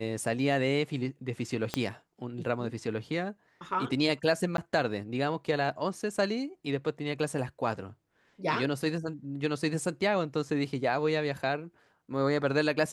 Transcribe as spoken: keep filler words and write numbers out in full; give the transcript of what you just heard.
eh, salía de, fili- de fisiología, un ramo de fisiología, y Ajá, tenía clases más tarde. Digamos que a las once salí y después tenía clases a las cuatro. Y yo ya. no soy de, San- yo no soy de Santiago, entonces dije, ya voy a viajar, me voy a perder la clase